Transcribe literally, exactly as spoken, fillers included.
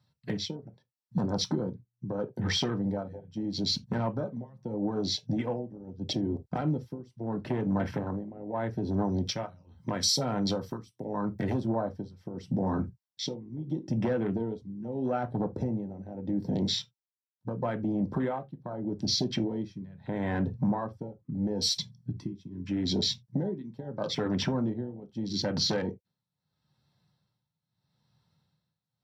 a servant, and that's good. But her serving got ahead of Jesus. And I'll bet Martha was the older of the two. I'm the firstborn kid in my family. My wife is an only child. My son's our firstborn, and his wife is a firstborn. So when we get together, there is no lack of opinion on how to do things. But by being preoccupied with the situation at hand, Martha missed the teaching of Jesus. Mary didn't care about serving. She wanted to hear what Jesus had to say.